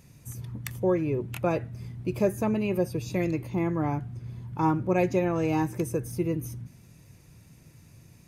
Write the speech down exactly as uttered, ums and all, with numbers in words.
for you. But because so many of us are sharing the camera, um, what I generally ask is that students